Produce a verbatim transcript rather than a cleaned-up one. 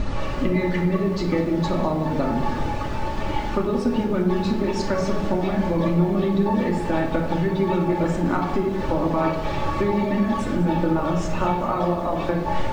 and you're committed to getting to all of them. For those of you who are new to the espresso format, what we normally do is that Doctor Hütti will give us an update for about thirty minutes, and then the last half hour of the